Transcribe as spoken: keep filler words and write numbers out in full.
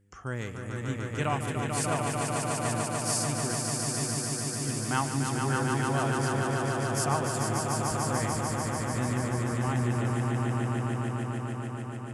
pray, and even get off to himself and secret mountains where he was in solitude, pray, and then reminded him.